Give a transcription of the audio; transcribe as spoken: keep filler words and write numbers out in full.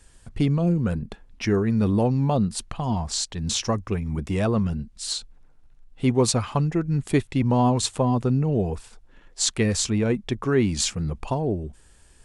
happy moment during the long months passed in struggling with the elements. He was a hundred and fifty miles farther north, scarcely eight degrees from the pole.